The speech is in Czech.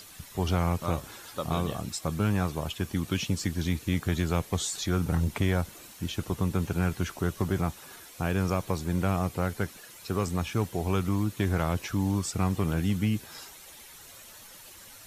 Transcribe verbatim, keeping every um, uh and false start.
pořád a, a, stabilně. a stabilně a zvláště ty útočníci, kteří chtějí každý zápas střílet branky a když je potom ten trenér trošku jakoby na, na jeden zápas vyndá a tak, tak třeba z našeho pohledu těch hráčů se nám to nelíbí.